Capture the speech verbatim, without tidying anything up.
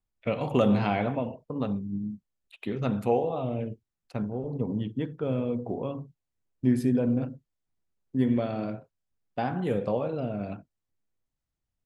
Rồi Auckland hài lắm không? Auckland kiểu thành phố ờ, thành phố nhộn nhịp nhất ờ, của New Zealand đó. Nhưng mà tám giờ tối là